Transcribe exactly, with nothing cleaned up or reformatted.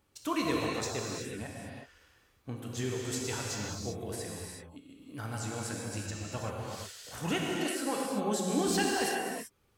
一人で渡してるんですね。ほんとじゅうろく、なな、はちの高校生をななじゅうよんさいのおじいちゃんが。だからこれってすごい、もう申し訳ないです。